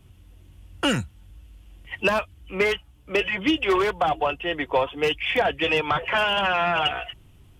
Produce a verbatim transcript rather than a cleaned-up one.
Mm. Now, me, me the video we babonte because me try adwene maka